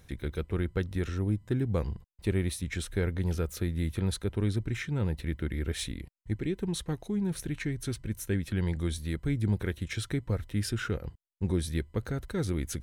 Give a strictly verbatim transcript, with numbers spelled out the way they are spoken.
который поддерживает Талибан, террористическая организация, деятельность которой запрещена на территории России, и при этом спокойно встречается с представителями Госдепа и Демократической партии США. Госдеп пока отказывается